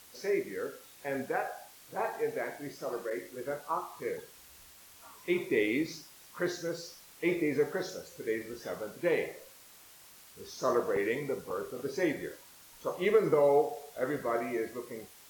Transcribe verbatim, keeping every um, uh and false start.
Savior, and that, that event we celebrate with an octave. Eight days, Christmas, eight days of Christmas. Today's the seventh day. We're celebrating the birth of the Savior. So even though everybody is looking